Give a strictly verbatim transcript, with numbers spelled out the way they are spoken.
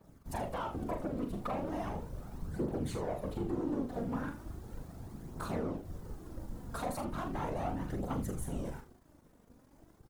สายตาก็คงไปที่กล้องแล้วคือผมเชื่อว่าคนที่ดูอยู่ผมมาเขาเขาสัมผัสได้แล้วนะถึงความเซ็กซี่